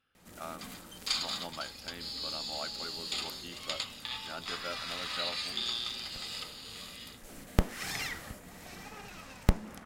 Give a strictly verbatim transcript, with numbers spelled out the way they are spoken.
Um, not, not my team, but um, I probably was lucky, but yeah, I did that another development.